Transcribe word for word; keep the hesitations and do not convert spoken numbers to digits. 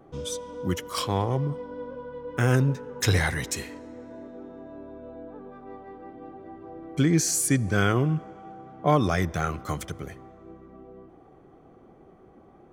with calm and clarity. Please sit down or lie down comfortably.